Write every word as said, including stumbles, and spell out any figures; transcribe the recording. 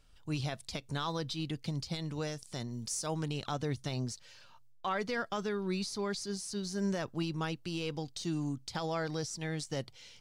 We have technology to contend with and so many other things. Are there other resources, Susan, that we might be able to tell our listeners that